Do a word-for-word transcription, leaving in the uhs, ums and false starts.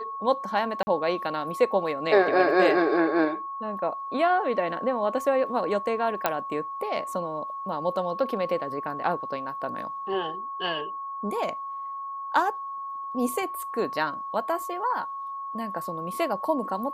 もっと早めた方がいいかな、店混むよねって言われて、なんかいやみたいな、でも私はまあ予定があるからって言って、そのまあもともと決めてた時間で会うことになったのよ。うんうん、であ店着くじゃん。私はなんかその店が混むかも